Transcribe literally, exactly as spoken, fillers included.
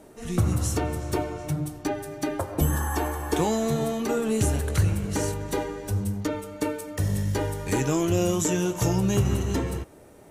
Tombent les actrices et dans leurs yeux chromés